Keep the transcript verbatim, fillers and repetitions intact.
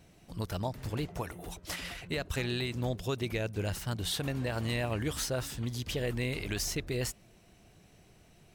notamment pour les poids lourds. Et après les nombreux dégâts de la fin de semaine dernière, l'Urssaf Midi-Pyrénées et le C P S